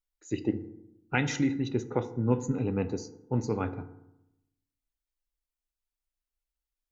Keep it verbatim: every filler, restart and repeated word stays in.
besichtigen, einschließlich des Kosten-Nutzen-Elementes und so weiter.